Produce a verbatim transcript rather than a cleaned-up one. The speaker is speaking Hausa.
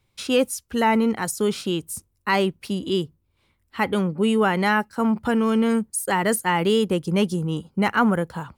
Shields Planning Associates I P A, haɗin gwiwa na kamfanonin tsare-tsare da gine-gine na Amurka.